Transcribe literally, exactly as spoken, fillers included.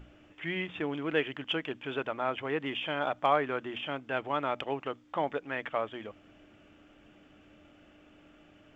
Puis, c'est au niveau de l'agriculture qu'il y a le plus de dommages. Je voyais des champs à paille, là, des champs d'avoine, entre autres, là, complètement écrasés. Là.